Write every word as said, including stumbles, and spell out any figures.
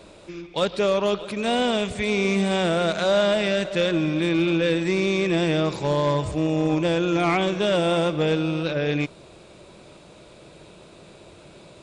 وتركنا فيها آية للذين يخافون العذاب الأليم.